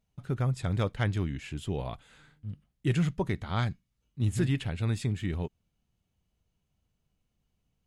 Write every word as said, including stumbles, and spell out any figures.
克刚强调探究与实作啊，嗯，也就是不给答案，你自己产生了兴趣以后。